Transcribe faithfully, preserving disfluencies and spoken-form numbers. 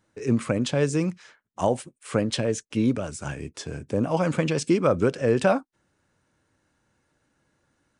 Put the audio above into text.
im Franchising auf Franchisegeberseite. Denn auch ein Franchisegeber wird älter